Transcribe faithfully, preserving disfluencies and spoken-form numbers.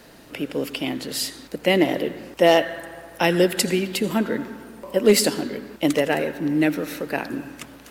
people of Kansas, but then added that I live to be two hundred, at least one hundred, and that I have never forgotten